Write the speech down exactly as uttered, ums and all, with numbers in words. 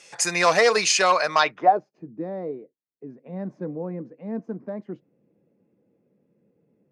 It's the Neil Haley Show, and my guest today is Anson Williams. Anson, thanks for